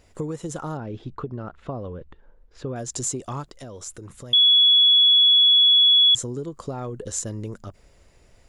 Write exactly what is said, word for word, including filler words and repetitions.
for with his eye he could not follow it, so as to see aught else than flame. A little cloud ascending up.